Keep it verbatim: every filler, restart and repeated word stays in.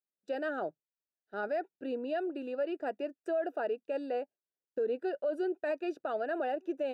जेन्ना हांव, हांवें प्रिमियम डिलिव्हरी खातीर चड फारीक केल्लें, तरीकय अजून पॅकेज पावना म्हळ्यार कितें?